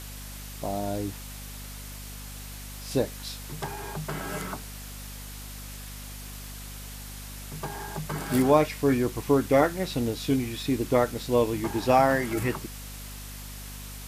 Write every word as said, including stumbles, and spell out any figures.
five, six. You watch for your preferred darkness, and as soon as you see the darkness level you desire, you hit the